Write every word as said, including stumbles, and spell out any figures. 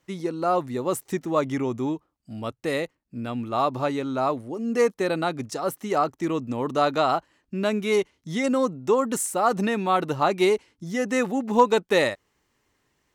ಎಲ್ಲ ವ್ಯವಸ್ಥಿತ್ವಾಗಿರೋದು ಮತ್ತೆ ನಮ್ ಲಾಭ ಎಲ್ಲ ಒಂದೇ ತೆರನಾಗ್ ಜಾಸ್ತಿ ಆಗ್ತಿರೋದ್ ನೋಡ್ದಾಗ ನಂಗೆ ಏನೋ ದೊಡ್ಡ್ ಸಾಧ್ನೆ ಮಾಡ್ದ್ ಹಾಗೆ ಎದೆ ಉಬ್ಬ್ ಹೋಗತ್ತೆ.